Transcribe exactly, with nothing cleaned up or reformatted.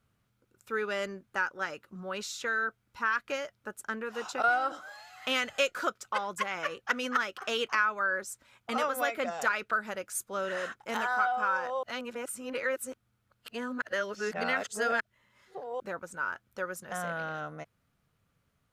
threw in that like moisture packet that's under the chicken. Oh. And it cooked all day. I mean, like eight hours. And it oh was like God. a diaper had exploded in the oh. crock pot. And if it's seen it, there was not. There was no saving it. Oh, man.